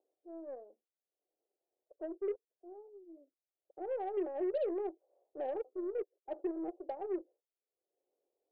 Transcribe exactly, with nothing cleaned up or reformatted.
Hum. Complicado. Ah, é, imagina. Nossa, aqui na minha cidade.